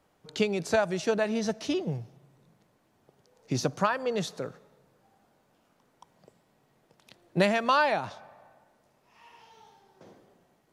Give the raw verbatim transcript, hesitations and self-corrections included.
king itself, it shows that he's a king. He's a prime minister. Nehemiah,